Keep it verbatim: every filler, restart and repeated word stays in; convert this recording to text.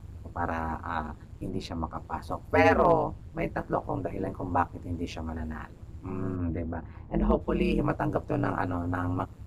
para uh, hindi siya makapasok. Pero may tatlo akong dahilan kung bakit hindi siya mananalo. Mm, 'di ba? And hopefully matanggap 'to ng ano ng